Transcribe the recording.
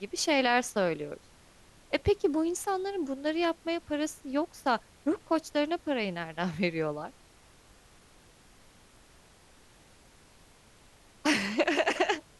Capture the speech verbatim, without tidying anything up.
gibi şeyler söylüyoruz. E peki bu insanların bunları yapmaya parası yoksa ruh koçlarına parayı nereden veriyorlar?